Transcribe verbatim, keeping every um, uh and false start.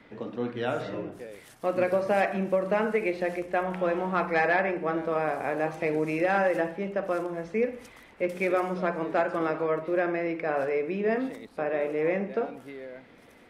El control que hace. Otra cosa importante que ya que estamos podemos aclarar en cuanto a, a la seguridad de la fiesta, podemos decir, es que vamos a contar con la cobertura médica de Viven para el evento.